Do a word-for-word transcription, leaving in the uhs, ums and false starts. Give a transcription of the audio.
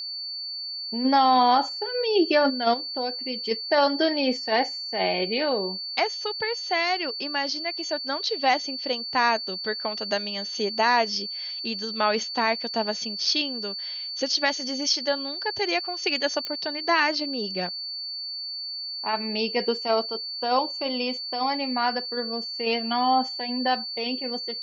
Nossa, amiga, eu não tô acreditando nisso. É sério? É super sério. Imagina que se eu não tivesse enfrentado por conta da minha ansiedade e do mal-estar que eu estava sentindo, se eu tivesse desistido, eu nunca teria conseguido essa oportunidade, amiga. Amiga do céu, eu tô tão feliz, tão animada por você. Nossa, ainda bem que você